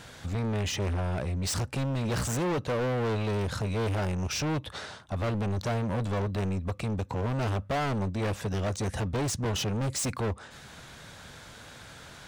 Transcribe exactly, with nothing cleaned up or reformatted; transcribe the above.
מקווים שהמשחקים יחזירו את האור לחיי האנושות, אבל בינתיים עוד ועוד נדבקים בקורונה. הפעם הודיעה פדרציית הבייסבול של מקסיקו